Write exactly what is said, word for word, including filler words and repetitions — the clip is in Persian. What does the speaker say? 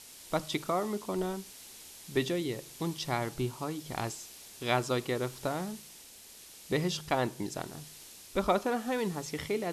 پس چی کار میکنن؟ به جای اون چربی هایی که از غذا گرفتن بهش قند میزنن. به خاطر همین هست که خیلی از